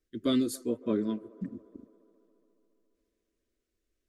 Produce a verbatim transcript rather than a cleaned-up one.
Et pas un autre sport, par exemple.